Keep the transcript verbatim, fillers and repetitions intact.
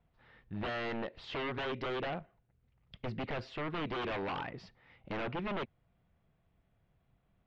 than survey data is because survey data lies. And I'll give you an